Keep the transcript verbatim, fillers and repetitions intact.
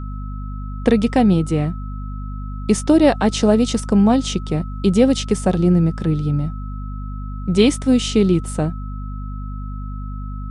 Трагикомедия. История о человеческом мальчике и девочке с орлиными крыльями. Действующие лица.